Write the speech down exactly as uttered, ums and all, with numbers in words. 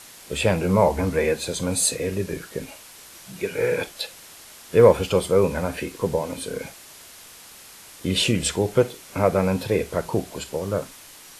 och kände hur magen bred sig som en säl i buken. Gröt. Det var förstås vad ungarna fick på barnens ö. I kylskåpet hade han en trepack kokosbollar.